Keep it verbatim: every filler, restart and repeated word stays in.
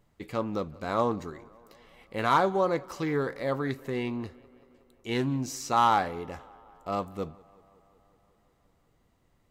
become the boundary. And I want to clear everything inside of the